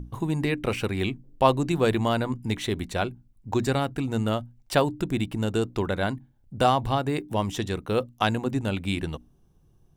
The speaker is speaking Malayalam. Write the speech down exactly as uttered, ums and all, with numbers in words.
റാഹുവിന്റെ ട്രഷറിയിൽ പകുതി വരുമാനം നിക്ഷേപിച്ചാൽ ഗുജറാത്തിൽ നിന്ന് ചൗത്ത് പിരിക്കുന്നത് തുടരാൻ ദാഭാദെ വംശജർക്ക് അനുമതി നൽകിയിരുന്നു.